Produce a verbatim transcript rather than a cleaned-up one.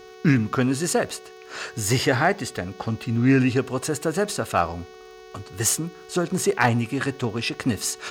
Üben können Sie selbst. Sicherheit ist ein kontinuierlicher Prozess der Selbsterfahrung. Und wissen sollten Sie einige rhetorische Kniffs,